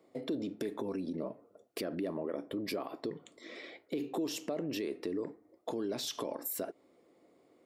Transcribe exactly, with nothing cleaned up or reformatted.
di pecorino che abbiamo grattugiato e cospargetelo con la scorza.